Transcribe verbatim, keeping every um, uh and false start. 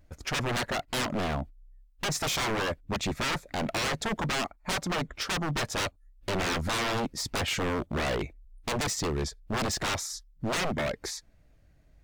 Troublemaker out now. It's the show where Richie Firth and I talk about how to make trouble better in a very special way. In this series, we discuss rain bikes.